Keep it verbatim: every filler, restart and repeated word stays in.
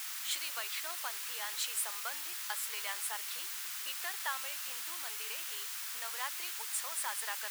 श्री वैष्णव पंथीयांशी संबंधित असलेल्यांसारखी इतर तामिळ हिंदू मंदिरेही नवरात्री उत्सव साजरा करतात.